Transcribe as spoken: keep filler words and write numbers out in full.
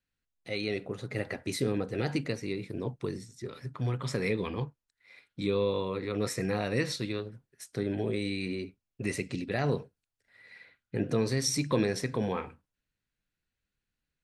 Ella mi curso que era capísimo en matemáticas y yo dije, no, pues yo, es como una cosa de ego, ¿no? Yo, yo no sé nada de eso, yo estoy muy desequilibrado. Entonces sí comencé como a,